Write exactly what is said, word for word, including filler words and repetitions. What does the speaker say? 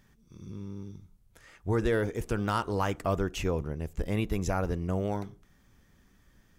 Mm. Where they're, if they're not like other children, if the, anything's out of the norm,